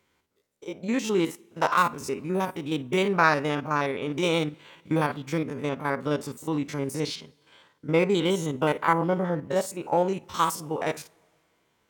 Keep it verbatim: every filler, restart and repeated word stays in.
it usually is the opposite. You have to get bitten by a vampire, and then you have to drink the vampire blood to fully transition. Maybe it isn't, but I remember her. That's the only possible ex